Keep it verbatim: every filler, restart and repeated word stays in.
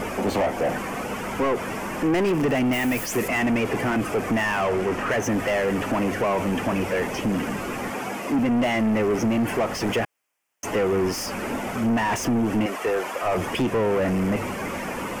What was like that? Well, many of the dynamics that animate the conflict now were present there in twenty twelve and twenty thirteen. Even then, there was an influx of jihadists. There was mass movement of, of people and